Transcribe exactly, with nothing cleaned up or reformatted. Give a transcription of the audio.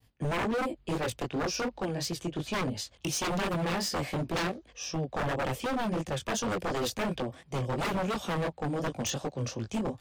noble y respetuoso con las instituciones, y siendo además ejemplar su colaboración en el traspaso de poderes tanto del gobierno riojano como del Consejo Consultivo,